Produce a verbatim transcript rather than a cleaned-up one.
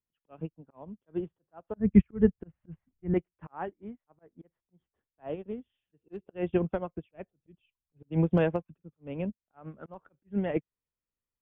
deutschsprachigen Raum. Aber ist der Tatsache geschuldet, dass es dialektal ist, aber jetzt nicht bayerisch, das österreichische und vor allem auch das Schweizerdeutsch, also die muss man ja fast ein bisschen vermengen, ähm, noch ein bisschen mehr